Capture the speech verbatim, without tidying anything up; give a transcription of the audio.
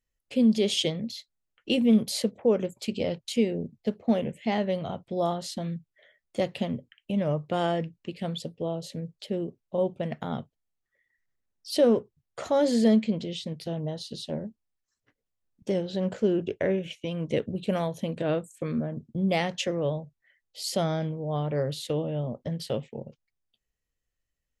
conditioned, even supportive to get to the point of having a blossom that can, you know, a bud becomes a blossom to open up. So causes and conditions are necessary. Those include everything that we can all think of from a natural sun, water, soil, and so forth.